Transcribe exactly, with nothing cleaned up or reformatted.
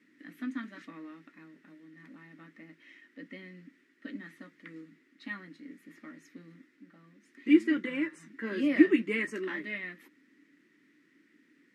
sometimes I fall off. I, I will not lie about that. But then putting myself through challenges as far as food goes. Do you still dance? Because um, yeah, you be dancing like... I dance.